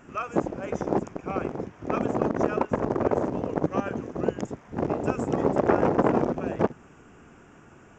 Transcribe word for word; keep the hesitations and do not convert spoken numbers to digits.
Love is patient and kind. Love is not jealous or boastful or proud or rude. It does not demand its own way.